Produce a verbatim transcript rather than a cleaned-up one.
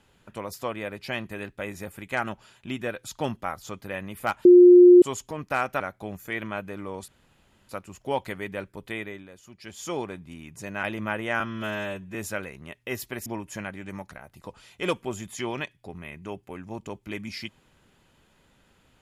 la storia recente del paese africano, leader scomparso tre anni fa. Scontata la conferma dello status quo che vede al potere il successore di Zenali, Mariam Desalegn, espresso rivoluzionario democratico, e l'opposizione, come dopo il voto plebiscitario